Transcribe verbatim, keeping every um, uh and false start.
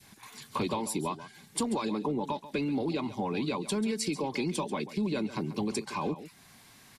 佢當時話：中華人民共和國並冇任何理由將呢一次過境作為挑釁行動嘅藉口。